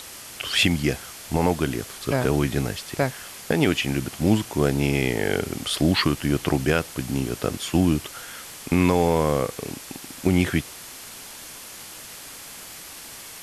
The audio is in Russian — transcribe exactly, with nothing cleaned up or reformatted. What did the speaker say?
в семье много лет, в цирковой да. династии. Так. Они очень любят музыку, они слушают ее, трубят под нее, танцуют. Но у них ведь